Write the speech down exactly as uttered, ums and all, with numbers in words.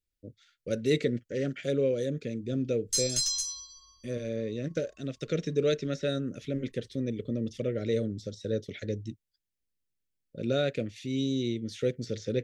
وقد إيه كانت أيام حلوة وأيام كانت جامدة وبتاع. آه يعني أنت، أنا افتكرت دلوقتي مثلا أفلام الكرتون اللي كنا بنتفرج عليها والمسلسلات والحاجات دي. لا، كان في شوية مسلسلات